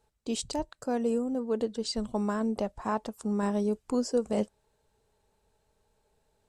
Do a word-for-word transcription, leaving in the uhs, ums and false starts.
Die Stadt Corleone wurde durch den Roman "Der Pate" von Mario Puzo Weltmeister.